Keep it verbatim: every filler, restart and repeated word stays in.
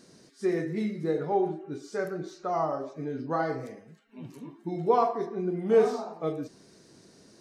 said he that holdeth the seven stars in his right hand, mm-hmm. who walketh in the midst of the